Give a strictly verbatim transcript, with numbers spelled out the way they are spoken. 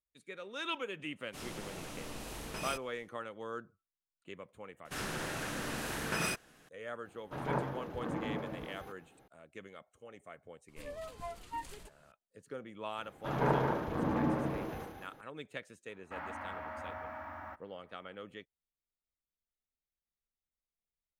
just get a little bit of defense, we can win this game. By the way, Incarnate Word gave up twenty-five. They averaged over fifty-one points a game, and they averaged uh, giving up twenty-five points a game. Uh, it's going to be a lot of fun. Texas State is not, I don't think Texas State has had this kind of excitement for a long time. I know Jake